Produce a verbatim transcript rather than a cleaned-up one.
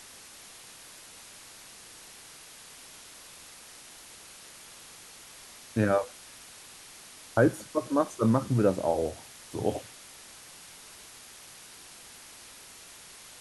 Ja, falls du was machst, dann machen wir das auch. So.